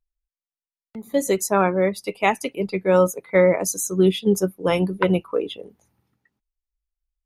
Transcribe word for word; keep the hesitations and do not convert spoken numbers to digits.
In physics, however, stochastic integrals occur as the solutions of Langevin equations.